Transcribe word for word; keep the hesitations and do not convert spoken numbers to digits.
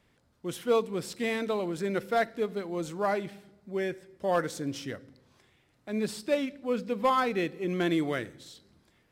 was filled with scandal, it was ineffective, it was rife with partisanship. And the state was divided in many ways.